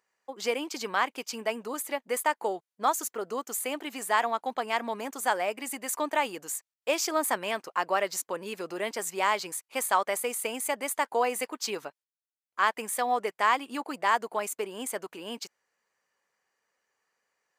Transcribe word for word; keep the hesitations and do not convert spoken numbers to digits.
O gerente de marketing da indústria destacou: nossos produtos sempre visaram acompanhar momentos alegres e descontraídos. Este lançamento, agora disponível durante as viagens, ressalta essa essência, destacou a executiva. A atenção ao detalhe e o cuidado com a experiência do cliente